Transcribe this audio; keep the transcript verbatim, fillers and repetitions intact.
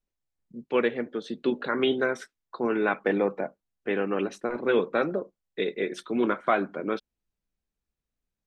Por ejemplo, si tú caminas con la pelota, pero no la estás rebotando, eh, es como una falta, ¿no?